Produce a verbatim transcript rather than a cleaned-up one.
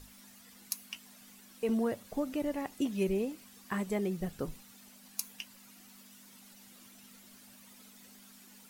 ĩmwe kuongerera igĩrĩ anja nĩ ithatũ.